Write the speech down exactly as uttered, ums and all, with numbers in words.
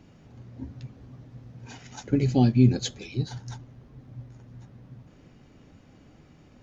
Twenty-five units, please.